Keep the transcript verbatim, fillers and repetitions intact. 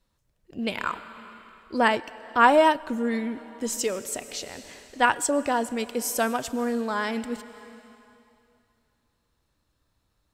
Now, like, I outgrew the sealed section. That's Orgasmic is so much more in line with